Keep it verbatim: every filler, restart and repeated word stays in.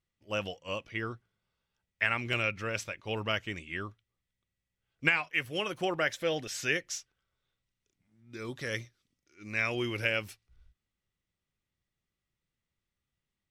level up here, and I'm going to address that quarterback in a year. Now, if one of the quarterbacks fell to six, okay, now we would have